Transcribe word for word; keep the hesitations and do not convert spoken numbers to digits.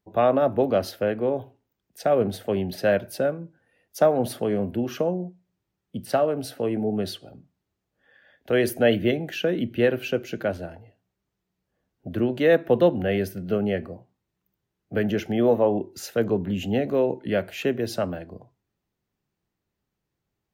Pana, Boga swego, całym swoim sercem, całą swoją duszą i całym swoim umysłem. To jest największe i pierwsze przykazanie. Drugie podobne jest do niego. Będziesz miłował swego bliźniego jak siebie samego.